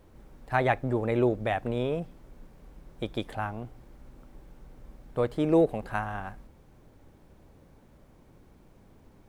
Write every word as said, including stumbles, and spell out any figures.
ถ้าอยากอยู่ในลูปแบบนี้อีกกี่ครั้งโดยที่ลูกของทา